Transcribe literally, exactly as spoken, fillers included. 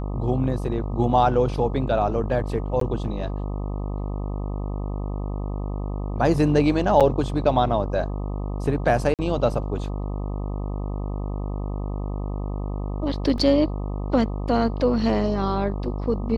घूमने सिर्फ घुमा लो, शॉपिंग करा लो, डेट्स इट, और कुछ नहीं है भाई। जिंदगी में ना और कुछ भी कमाना होता है, सिर्फ पैसा ही नहीं होता सब कुछ। और तुझे पता तो है यार, तू खुद भी